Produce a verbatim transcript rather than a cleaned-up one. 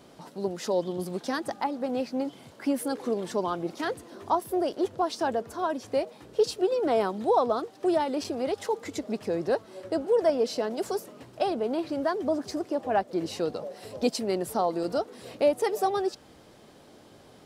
Bulunmuş olduğumuz bu kent Elbe Nehri'nin kıyısına kurulmuş olan bir kent. Aslında ilk başlarda tarihte hiç bilinmeyen bu alan, bu yerleşim yeri çok küçük bir köydü ve burada yaşayan nüfus Elbe Nehri'nden balıkçılık yaparak gelişiyordu. Geçimlerini sağlıyordu. E, tabii zaman